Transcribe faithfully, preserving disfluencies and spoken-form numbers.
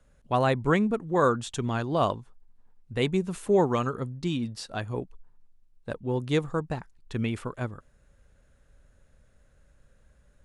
While I bring but words to my love, they be the forerunner of deeds, I hope, that will give her back to me forever.